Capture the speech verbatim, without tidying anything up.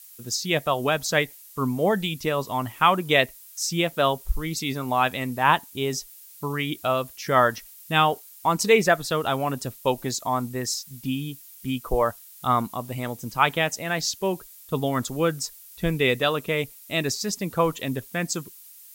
to the C F L website for more details on how to get C F L Preseason Live, and that is free of charge. Now, on today's episode, I wanted to focus on this D B core um, of the Hamilton Ticats, and I spoke to Lawrence Woods, Tunde Adeleke, and assistant coach and defensive